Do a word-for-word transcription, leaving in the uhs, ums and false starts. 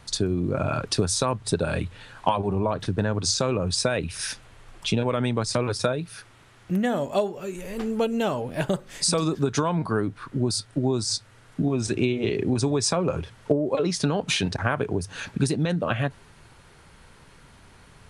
to uh, to a sub today, I would have liked to have been able to solo safe. Do you know what I mean by solo safe? No. Oh, but no. So that the drum group was was was it was always soloed, or at least an option to have it always, because it meant that I had